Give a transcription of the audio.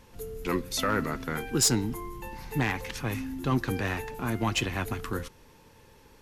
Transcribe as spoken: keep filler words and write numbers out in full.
I'm sorry about that. Listen, Mac, if I don't come back, I want you to have my proof.